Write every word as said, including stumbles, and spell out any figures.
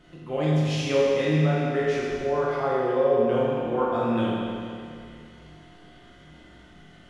going to shield anybody, rich or poor, high or low, known or unknown.